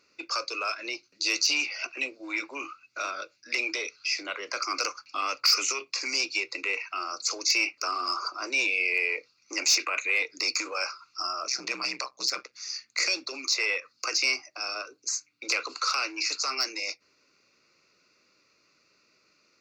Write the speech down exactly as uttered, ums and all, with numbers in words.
Patula ani jeji ani Uyghur lingde shunareta kandaro chuzo tumi getinde chochi ta ani nyamshi barre legiwa shunde mahin bakuzab kön domche pajin yakub kha nishu tsangane